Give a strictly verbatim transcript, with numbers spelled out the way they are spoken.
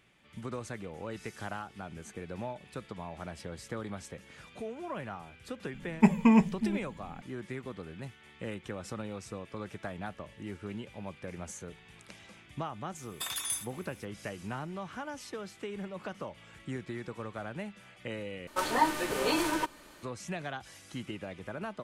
ブドウ作業を終えてからなんですけれども、ちょっとまあお話をしておりまして、こうおもろいな、ちょっといっぺん撮ってみようかいうということでね、えー、今日はその様子を届けたいなというふうに思っております。まあまず僕たちは一体何の話をしているのかというというところからね、えー、をしながら聞いていただけたらなと